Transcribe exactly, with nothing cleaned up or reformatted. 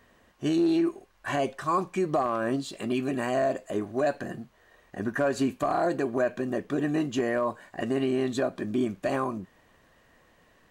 He had concubines and even had a weapon. And because he fired the weapon, they put him in jail, and then he ends up in being found.